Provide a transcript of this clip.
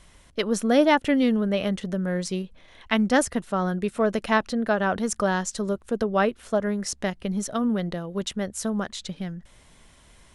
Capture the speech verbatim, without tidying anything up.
It was late afternoon when they entered the Mersey, and dusk had fallen before the captain got out his glass to look for the white fluttering speck in his own window which meant so much to him.